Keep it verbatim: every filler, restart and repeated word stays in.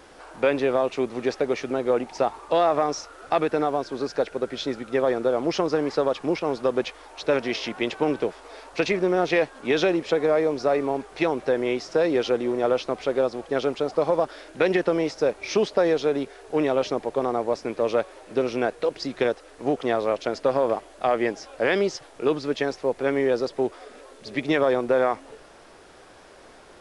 będzie walczył dwudziestego siódmego lipca o awans. Aby ten awans uzyskać, podopieczni Zbigniewa Jandera muszą zremisować, muszą zdobyć czterdzieści pięć punktów. W przeciwnym razie, jeżeli przegrają, zajmą piąte miejsce. Jeżeli Unia Leszno przegra z Włókniarzem Częstochowa, będzie to miejsce szóste, jeżeli Unia Leszno pokona na własnym torze drużynę Top Secret Włókniarza Częstochowa. A więc remis lub zwycięstwo premiuje zespół Zbigniewa Jandera.